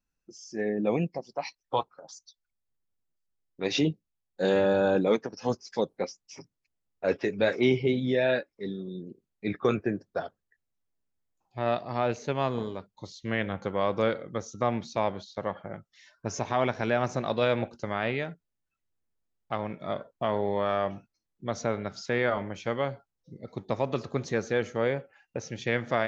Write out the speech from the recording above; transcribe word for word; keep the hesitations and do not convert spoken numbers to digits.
بس لو انت فتحت بودكاست، ماشي، آه لو انت فتحت بودكاست، هتبقى ايه هي الكونتنت بتاعك؟ ه- هقسمها لقسمين، هتبقى قضايا، بس ده مش صعب الصراحة يعني. بس هحاول أخليها مثلا قضايا مجتمعية، أو أو, أو آم، مثلا نفسية أو ما شابه. كنت أفضل تكون سياسية شوية، بس مش هينفع